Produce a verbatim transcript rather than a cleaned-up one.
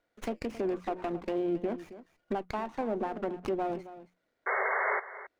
sé que se desata entre ellos, la casa del árbol que va a